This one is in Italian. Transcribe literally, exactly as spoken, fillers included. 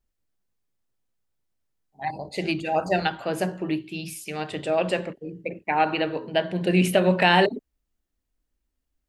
La voce di Giorgia è una cosa pulitissima, cioè Giorgia è proprio impeccabile vo- dal punto di vista vocale.